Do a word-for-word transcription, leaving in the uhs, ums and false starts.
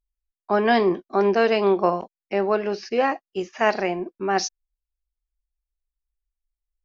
Honen ondorengo eboluzioa izarren masa handiagoa izan zen.